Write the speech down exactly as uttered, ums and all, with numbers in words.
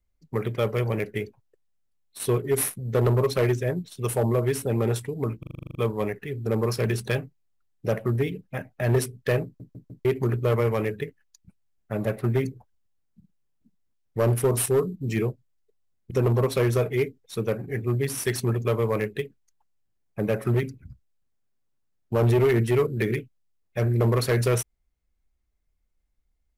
multiplied by one hundred eighty. So if the number of side is n, so the formula is n minus two multiplied by one hundred eighty. If the number of side is ten, that will be n is ten, eight multiplied by one hundred eighty, and that will be one four four zero. If the number of sides are eight, so that it will be six multiplied by one hundred eighty, and that will be one zero eight zero degree. And the number of sides are